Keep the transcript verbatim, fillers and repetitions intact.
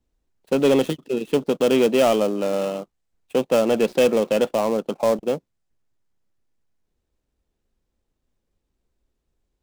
تصدق انا شفت شفت الطريقه دي على ال شفتها نادية السيد لو تعرفها عملت الحوار ده.